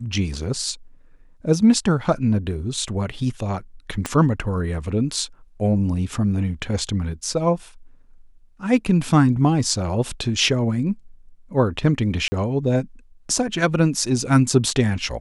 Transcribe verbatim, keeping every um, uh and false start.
Jesus, as Mister Hutton adduced what he thought confirmatory evidence only from the New Testament itself, I confined myself to showing, or attempting to show, that such evidence is unsubstantial,